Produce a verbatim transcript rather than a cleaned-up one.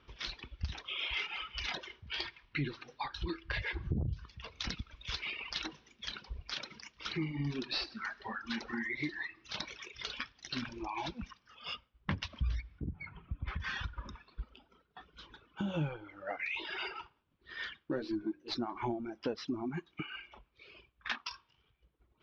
Beautiful artwork. And this is our apartment right here. Alrighty. Resident is not home at this moment.